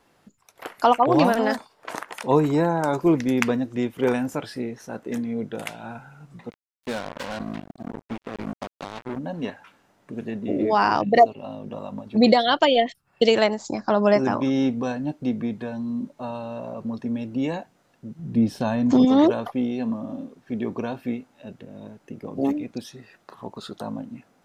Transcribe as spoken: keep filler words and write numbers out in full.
Kalau kamu gimana? Wah, oh iya, aku lebih banyak di freelancer sih saat ini udah berjalan lebih dari empat tahunan ya bekerja di Wow, berat freelancer uh, udah lama juga bidang sih. apa ya freelance-nya kalau boleh tahu? Lebih banyak di bidang uh, multimedia, desain, Hmm. fotografi, sama videografi. Ada tiga objek itu sih fokus utamanya.